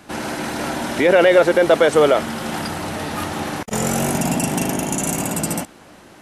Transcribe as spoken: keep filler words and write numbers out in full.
Tierra Negra setenta pesos, ¿verdad?